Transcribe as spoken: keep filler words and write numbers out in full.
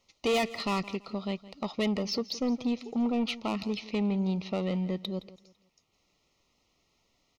Der Krake korrekt, auch wenn das Substantiv umgangssprachlich feminin verwendet wird.